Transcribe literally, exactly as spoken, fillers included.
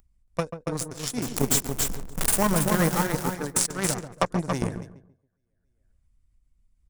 But it was the sheep which performed a very high straight up, up into the air.